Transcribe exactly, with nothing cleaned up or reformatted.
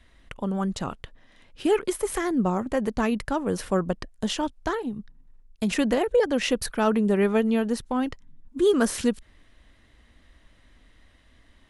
on one chart. Here is the sandbar that the tide covers for but a short time. And should there be other ships crowding the river near this point, we must slip